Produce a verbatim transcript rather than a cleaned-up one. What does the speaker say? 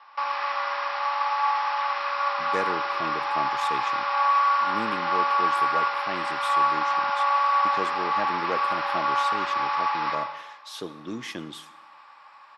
better kind of conversation, leaning more towards the right kinds of solutions, because we're having the right kind of conversation. We're talking about solutions